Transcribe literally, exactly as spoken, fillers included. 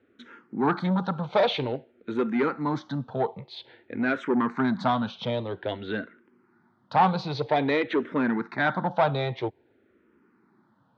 Working with a professional is of the utmost importance, and that's where my friend Thomas Chandler comes in. Thomas is a financial planner with Capital Financial.